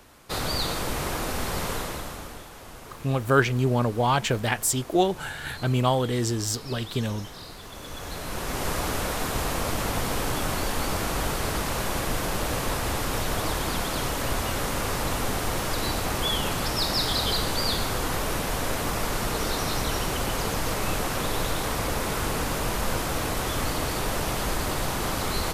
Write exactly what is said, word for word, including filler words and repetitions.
what version you want to watch of that sequel. I mean, all it is is like, you know,